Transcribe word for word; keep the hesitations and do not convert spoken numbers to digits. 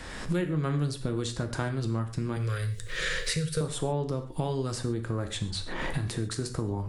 The vague remembrance by which that time is marked in my mind seems to have swallowed up all lesser recollections, and to exist alone.